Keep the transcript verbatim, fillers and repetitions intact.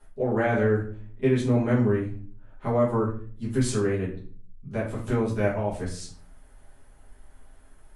or rather, it is no memory, however eviscerated, that fulfills that office.